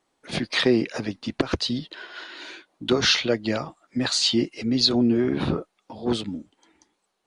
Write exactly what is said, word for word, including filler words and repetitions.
fut créé avec des parties d'Hochelaga, Mercier et Maisonneuve-Rosemont.